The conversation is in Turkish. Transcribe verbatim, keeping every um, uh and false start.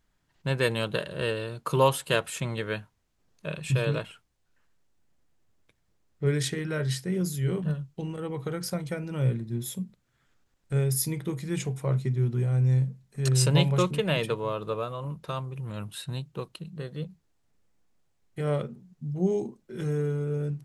Ne deniyordu? Ee, closed caption gibi e, Hı hı. şeyler. Böyle şeyler işte yazıyor. Evet. Onlara bakarak sen kendini hayal ediyorsun. Ee, Sneak Donkey'de çok fark ediyordu. Yani e, Sneak bambaşka bir Doki film neydi bu çekiyor. arada? Ben onu tam bilmiyorum. Sneak Doki dediğim. Ya bu